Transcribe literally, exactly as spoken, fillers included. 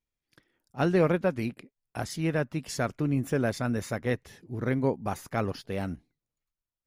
Alde horretatik, hasieratik sartu nintzela esan dezaket, hurrengo bazkalostean.